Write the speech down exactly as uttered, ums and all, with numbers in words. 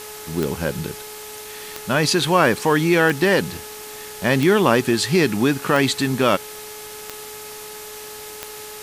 Will hadn't it. Now he says, why? For ye are dead, and your life is hid with Christ in God.